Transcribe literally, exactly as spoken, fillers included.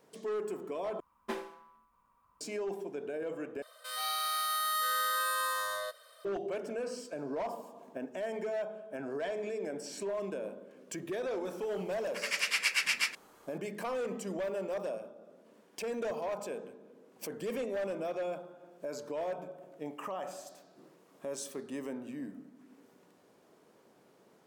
Spirit of God, seal for the day of redemption. All bitterness and wrath and anger and wrangling and slander, together with all malice. And be kind to one another, tender-hearted, forgiving one another as God in Christ has forgiven you.